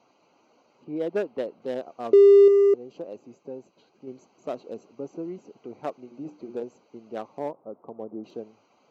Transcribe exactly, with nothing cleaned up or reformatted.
He added that there are financial assistance schemes such as bursaries to help needy students in their hall accommodation.